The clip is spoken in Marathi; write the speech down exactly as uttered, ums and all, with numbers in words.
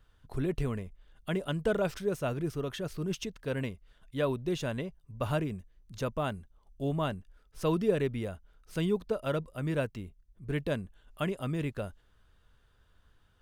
खुले ठेवणे आणि आंतरराष्ट्रीय सागरी सुरक्षा सुनिश्चित करणे या उद्देशाने Bahrain, Japan, Oman, Saudi Arabia, संयुक्त अरब अमिराती, ब्रिटन आणि अमेरिका